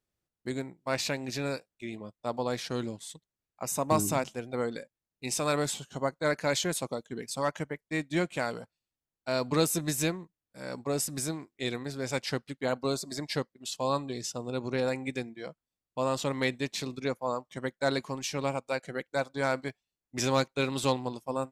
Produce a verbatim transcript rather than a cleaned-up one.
Bir gün başlangıcına gireyim hatta. Bu olay şöyle olsun. Ha, sabah Hı. saatlerinde böyle insanlar böyle so- köpeklere karşı ve sokak köpek. Sokak köpekleri diyor ki abi, "E, burası bizim e, burası bizim yerimiz. Mesela çöplük bir yer. Burası bizim çöplüğümüz falan diyor insanlara. Buradan gidin diyor. Falan sonra medya çıldırıyor falan. Köpeklerle konuşuyorlar. Hatta köpekler diyor abi bizim haklarımız olmalı falan.